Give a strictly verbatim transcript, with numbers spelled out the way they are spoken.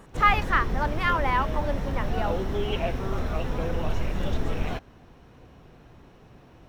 ใช่ค่ะแต่ตอนนี้ไม่เอาแล้วเอาเงินคืนอย่างเดียว